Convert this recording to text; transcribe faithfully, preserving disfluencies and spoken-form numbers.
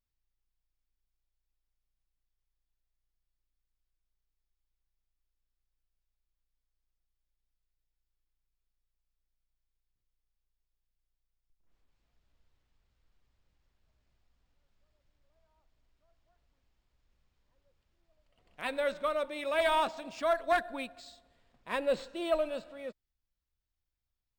And there's going to be layoffs and short work weeks. And the steel industry is